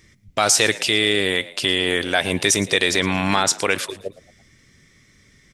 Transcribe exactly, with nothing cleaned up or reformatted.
va a hacer que, que la gente se interese más por el fútbol.